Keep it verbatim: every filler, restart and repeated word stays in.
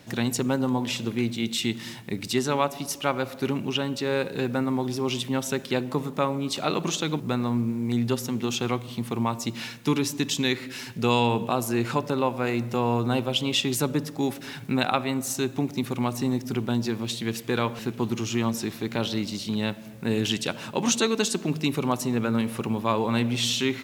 Granicy będą mogli się dowiedzieć, gdzie załatwić sprawę, w którym urzędzie będą mogli złożyć wniosek, jak go wypełnić, ale oprócz tego będą mieli dostęp do szerokich informacji turystycznych, do bazy hotelowej, do najważniejszych zabytków, a więc punkt informacyjny, który będzie właściwie wspierał podróżujących w każdej dziedzinie życia. Oprócz tego też te punkty informacyjne będą informowały o najbliższych